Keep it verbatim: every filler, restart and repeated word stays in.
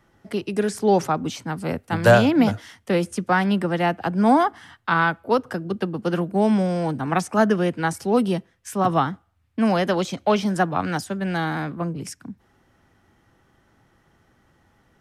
игры слов обычно в этом да, меме. Да. То есть, типа, они говорят одно, а кот как будто бы по-другому там раскладывает на слоги слова. Ну, это очень, очень забавно, особенно в английском.